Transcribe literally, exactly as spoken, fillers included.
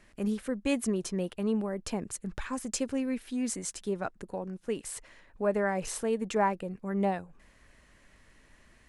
and he forbids me to make any more attempts and positively refuses to give up the golden fleece, whether I slay the dragon or no.